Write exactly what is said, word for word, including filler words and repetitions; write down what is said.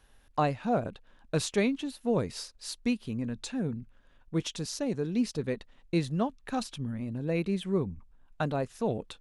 I heard a stranger's voice speaking in a tone which, to say the least of it, is not customary in a lady's room, and I thought